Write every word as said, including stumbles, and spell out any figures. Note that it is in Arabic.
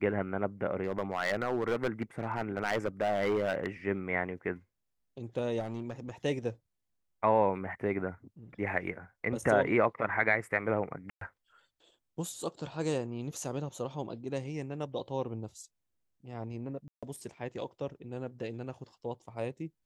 مأجلها ان انا ابدأ رياضة معينة، والرياضة دي بصراحة اللي انا عايز ابدأها هي الجيم يعني وكده. انت يعني مح- محتاج ده. اه محتاج ده. مم. دي حقيقة. انت بس هو ايه اكتر حاجة عايز تعملها ومأجلها؟ بص، اكتر حاجه يعني نفسي اعملها بصراحه ومأجلها هي ان انا ابدا اطور من نفسي. يعني ان انا ابدا ابص لحياتي اكتر، ان انا ابدا ان انا اخد خطوات في حياتي.